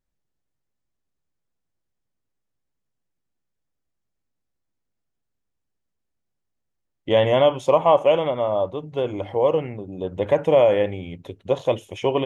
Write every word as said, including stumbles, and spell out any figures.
يعني انا بصراحه فعلا انا ضد الحوار ان الدكاتره يعني تتدخل في شغل